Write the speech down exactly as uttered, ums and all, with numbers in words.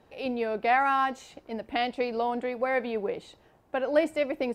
in your garage, in the pantry, laundry, wherever you wish. But at least everything's